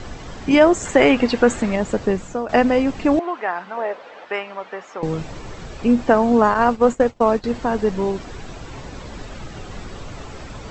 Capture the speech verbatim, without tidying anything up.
E eu sei que, tipo assim, essa pessoa é meio que um lugar, não é bem uma pessoa. Então lá você pode fazer bolo